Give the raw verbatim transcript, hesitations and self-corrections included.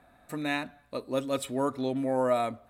from that. Let, let, let's work a little more uh,